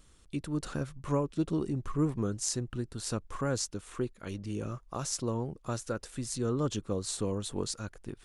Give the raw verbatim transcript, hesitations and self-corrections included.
It would have brought little improvement simply to suppress the freak idea as long as that physiological source was active.